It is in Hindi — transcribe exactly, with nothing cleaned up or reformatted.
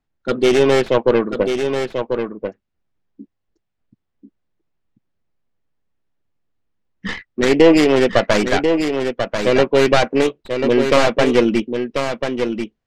कब दे रही मेरे सौ करोड़ रुपए दे रही मेरे सौ करोड़ रुपए नहीं देगी, मुझे पता ही था नहीं देगी, मुझे पता ही। चलो कोई बात नहीं, चलो मिलते हैं अपन जल्दी, मिलते हैं अपन जल्दी।